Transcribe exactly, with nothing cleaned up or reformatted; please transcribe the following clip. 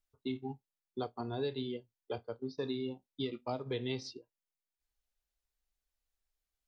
deportivo, la panadería, la carnicería y el bar Venecia.